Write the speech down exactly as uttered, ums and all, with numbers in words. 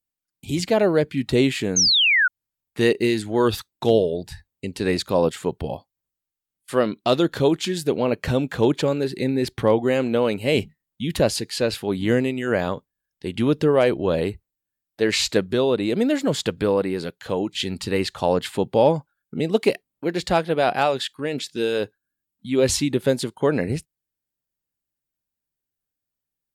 he's got a reputation that is worth gold in today's college football. From other coaches that want to come coach on this in this program, knowing, hey, Utah's successful year in and year out. They do it the right way. There's stability. I mean, there's no stability as a coach in today's college football. I mean, look at, we're just talking about Alex Grinch, the U S C defensive coordinator. He's,